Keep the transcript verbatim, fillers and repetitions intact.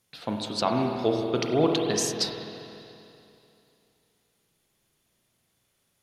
vom Zusammenbruch bedroht ist.